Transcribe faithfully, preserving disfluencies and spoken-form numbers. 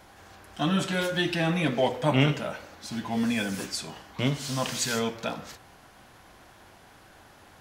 Ja, nu ska jag vika ner bakpappret mm. här. Så vi kommer ner en bit så. Mm. Sen applicerar jag upp den.